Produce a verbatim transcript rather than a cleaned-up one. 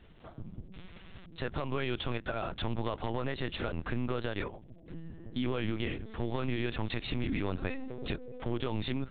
재판부의 요청에 따라 정부가 법원에 제출한 근거자료 이월 육일 보건의료정책심의위원회 즉 보정심